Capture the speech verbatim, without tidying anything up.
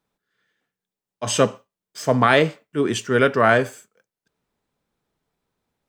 Og så for mig blev Estrella Drive